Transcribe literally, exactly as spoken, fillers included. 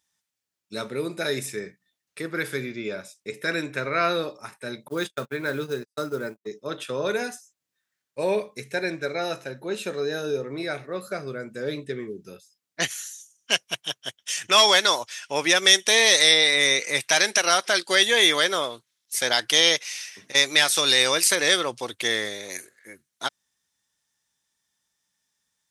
La pregunta dice, ¿qué preferirías? ¿Estar enterrado hasta el cuello a plena luz del sol durante ocho horas? ¿O estar enterrado hasta el cuello rodeado de hormigas rojas durante veinte minutos? No, bueno, obviamente eh, estar enterrado hasta el cuello y bueno, será que eh, me asoleó el cerebro porque